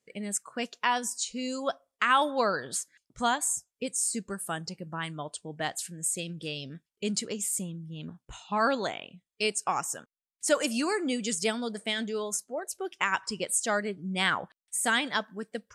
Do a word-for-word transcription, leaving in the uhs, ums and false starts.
in as quick as two hours. Plus, it's super fun to combine multiple bets from the same game into a same game parlay. It's awesome. So if you are new, just download the FanDuel Sportsbook app to get started now. Sign up with the